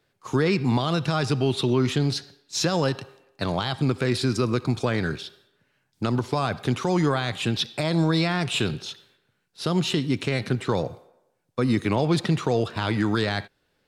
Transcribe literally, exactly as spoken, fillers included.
Create monetizable solutions, sell it, and laugh in the faces of the complainers. Number five, control your actions and reactions. Some shit you can't control, but you can always control how you react.